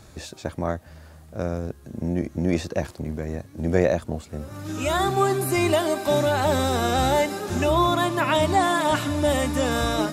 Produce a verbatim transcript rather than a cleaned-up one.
Dus zeg maar, uh, nu, nu is het echt, nu ben je, nu ben je echt moslim.